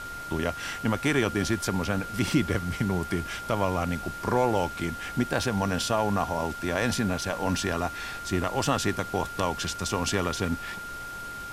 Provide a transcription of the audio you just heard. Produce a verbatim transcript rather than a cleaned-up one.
juttuja. Ja mä kirjoitin sitten semmoisen viiden minuutin tavallaan niin kuin prologin, mitä semmoinen saunahaltija. Ensinnä se on siellä, siinä osa siitä kohtauksesta, se on siellä sen